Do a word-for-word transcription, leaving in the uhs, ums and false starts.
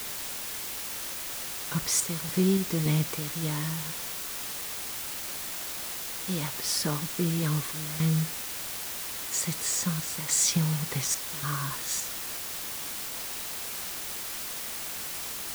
Observez de l'intérieur et absorbez en vous-même cette sensation d'espace.